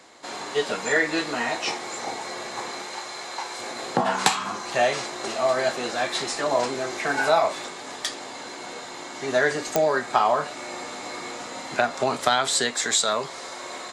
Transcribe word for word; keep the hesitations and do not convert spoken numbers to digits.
It's a very good match. Okay, the R F is actually still on, never turned it off. See, there's its forward power, about point five six or so.